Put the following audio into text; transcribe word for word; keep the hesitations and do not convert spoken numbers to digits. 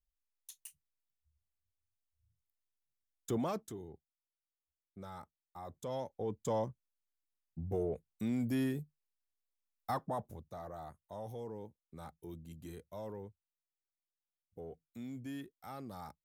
Tomato na-atọ ụtọ bụ ndị akpapụtara ọhụrụ na ogige ọrụ bụ ndị a na